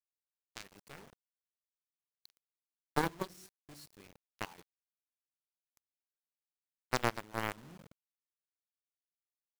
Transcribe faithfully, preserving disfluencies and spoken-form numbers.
editor, Corpus Christi Bible. Another one,